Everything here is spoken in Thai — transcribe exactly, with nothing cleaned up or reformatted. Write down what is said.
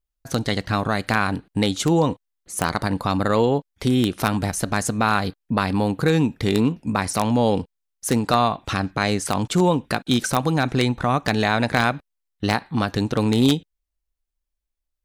สนใจจากทางรายการในช่วงสารพันความรู้ที่ฟังแบบสบายๆบ่ายโมงครึ่งถึงบ่ายสองโมงซึ่งก็ผ่านไปสองช่วงกับอีกสองผลงานเพลงเพราะกันแล้วนะครับและมาถึงตรงนี้